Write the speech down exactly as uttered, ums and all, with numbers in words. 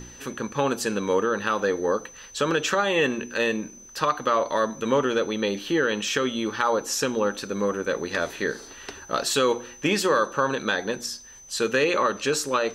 different components in the motor and how they work. So I'm going to try and, and talk about our, the motor that we made here and show you how it's similar to the motor that we have here. Uh, so these are our permanent magnets. So they are just like